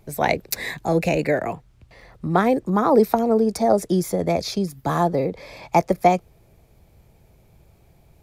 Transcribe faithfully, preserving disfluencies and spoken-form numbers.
It's like, okay, girl. My, Molly finally tells Issa that she's bothered at the fact